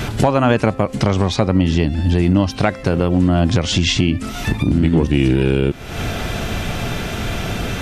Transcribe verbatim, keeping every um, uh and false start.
poden haver tra transversat a més gent, és a dir, no es tracta d'un exercici... Com vols dir...